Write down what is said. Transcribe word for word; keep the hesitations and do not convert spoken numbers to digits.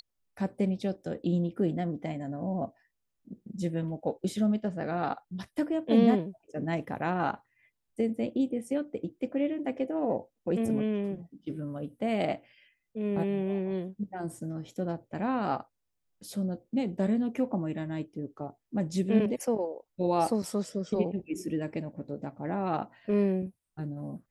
勝手にちょっと言いにくいなみたいなのを自分もこう後ろめたさが全くやっぱりないわけじゃないから、うん、全然いいですよって言ってくれるんだけどこういつも自分もいて、うん、あのフリーランスの人だったらその、ね、誰の許可もいらないというか、まあ、自分でここはエネルギーするだけのことだから、うん、あの